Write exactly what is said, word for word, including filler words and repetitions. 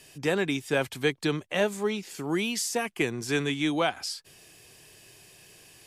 identity theft victim every three seconds in the U S